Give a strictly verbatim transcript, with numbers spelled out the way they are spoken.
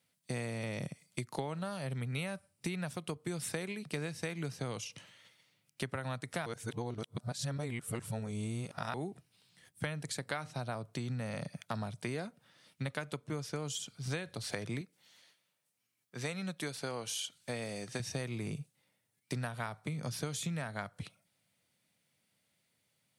ε, εικόνα, ερμηνεία, τι είναι αυτό το οποίο θέλει και δεν θέλει ο Θεός. Και πραγματικά φαίνεται ξεκάθαρα ότι είναι αμαρτία, είναι κάτι το οποίο ο Θεός δεν το θέλει. Δεν είναι ότι ο Θεός ε, δεν θέλει την αγάπη, ο Θεός είναι αγάπη.